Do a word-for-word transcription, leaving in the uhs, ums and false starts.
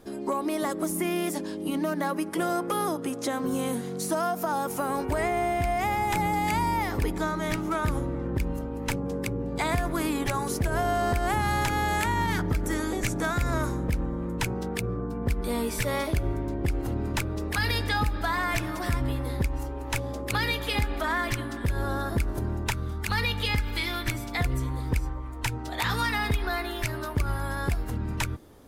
Roll me like we're Caesar, you know now we global, bitch, I'm here. So far from where we coming from, and we don't stop until it's done. They say money don't buy you happiness, money can't buy you love, money can't fill this emptiness, but I want all the money in the world.